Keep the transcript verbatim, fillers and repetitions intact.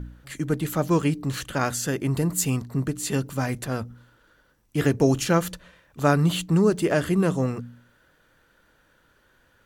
über die Favoritenstraße in den zehnten Bezirk weiter. Ihre Botschaft war nicht nur die Erinnerung